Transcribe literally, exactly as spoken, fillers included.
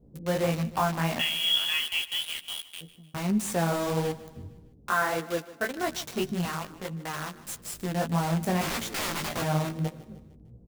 living on my own. So I was pretty much taking out the max student loans, and I actually had my own